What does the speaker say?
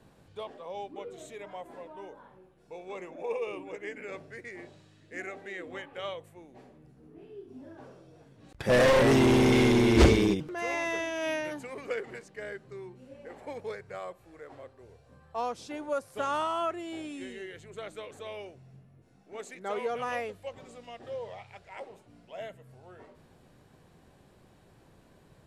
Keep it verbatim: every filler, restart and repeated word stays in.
dumped a whole bunch of shit in my front door. But what it was, what it ended up being, it ended up being wet dog food. Petty. Man. The Tuesday bitch came through and put wet dog food at my door. Oh, she was so, salty. Yeah, yeah, yeah. She was salty. So, so when she know told your me, lane. What the fuck is this in my door? I, I, I was laughing for real.